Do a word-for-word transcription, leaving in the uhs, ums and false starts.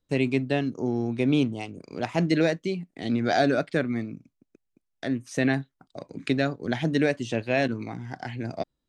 ثري جدًا وجميل يعني، ولحد دلوقتي يعني بقى له أكتر من ألف سنة أو كده، ولحد دلوقتي شغال ومع أهله